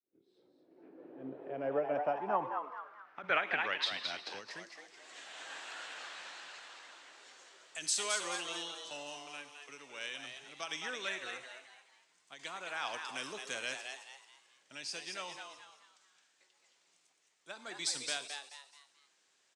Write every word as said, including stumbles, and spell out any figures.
And, and I read it and I thought, you know, I bet I could write some bad poetry. And so I wrote a little poem and I put it away. And about a year later, I got it out and I looked at it and I said, you know, that might be some bad